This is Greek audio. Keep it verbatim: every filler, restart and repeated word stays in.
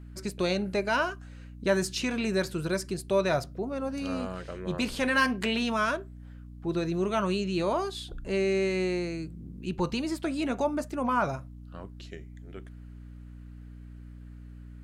στο έντεκα για τις cheerleaders τους Redskins τότε, ας πούμε, ότι ah, υπήρχε έναν κλίμα που το δημιούργαν ο ίδιος ε, υποτίμησης των γυναικών μες στην ομάδα. Okay.